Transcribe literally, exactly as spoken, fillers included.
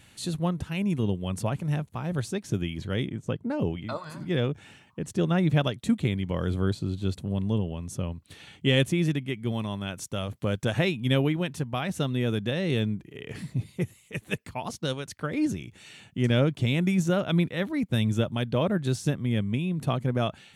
It's just one tiny little one, so I can have five or six of these, right? It's like, no, you, oh, yeah. you know, it's still, now you've had like two candy bars versus just one little one. So, yeah, it's easy to get going on that stuff. But, uh, hey, you know, we went to buy some the other day, and the cost of it's crazy. You know, candy's up. I mean, everything's up. My daughter just sent me a meme talking about